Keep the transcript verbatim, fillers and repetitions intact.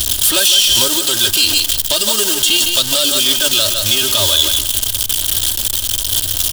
Flush మరుగుదొడ్లకి పదమూడు నుంచి పద్నాలుగు లీటర్ల నీరు కావాలి.